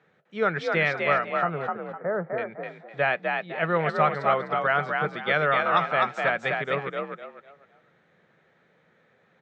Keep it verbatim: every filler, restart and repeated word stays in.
you understand, you understand where I'm coming from the comparison that, that everyone was talking about what the Browns had put together on offense that they could overcome.